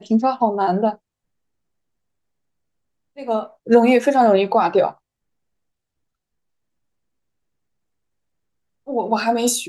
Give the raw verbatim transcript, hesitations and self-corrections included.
平刷好难的，那个容易非常容易挂掉。我我还没学